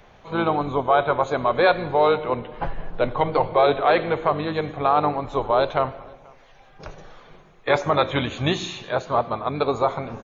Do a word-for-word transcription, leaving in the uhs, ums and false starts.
Bildung und so weiter, was ihr mal werden wollt, und dann kommt auch bald eigene Familienplanung und so weiter. Erstmal natürlich nicht, erstmal hat man andere Sachen im